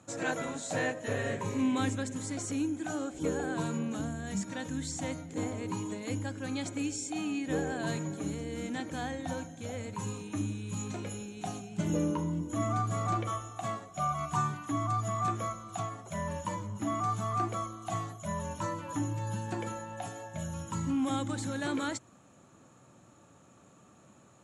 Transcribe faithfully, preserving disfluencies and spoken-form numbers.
κρατούσε μας βαστούσε συντροφιά, μας κρατούσε τέρι δέκα χρόνια στη σειρά και ένα καλοκαίρι. Μα πως όλα μας